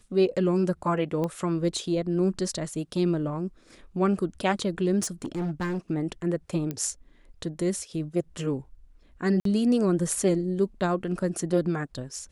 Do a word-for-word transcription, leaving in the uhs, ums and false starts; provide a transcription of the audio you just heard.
halfway along the corridor from which he had noticed as he came along, one could catch a glimpse of the embankment and the Thames. To this he withdrew, and leaning on the sill, looked out and considered matters.